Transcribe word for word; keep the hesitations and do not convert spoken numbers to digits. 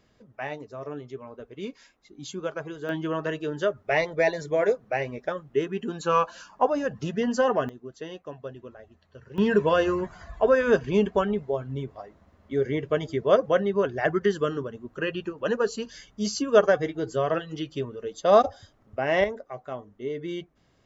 Bank journal entry बनाउँदा फेरि issue गर्दा फेरि जर्नल इन्ट्री बनाउँदाखेरि के हुन्छ ब्याङ्क ब्यालेन्स बढ्यो ब्याङ्क एकाउन्ट डेबिट हुन्छ। अब यो डिबेन्चर भनेको चाहिँ कम्पनीको लागि ऋण भयो। अब यो ऋण पनि बढ्ने भयो यो ऋण पनि के भयो बढ्ने भयो लायबिलिटिज बन्नु भनेको क्रेडिट हो भनेपछि इस्यु गर्दा फेरिको जर्नल इन्ट्री के हुँदो रहेछ ब्याङ्क अकाउन्ट डेबिट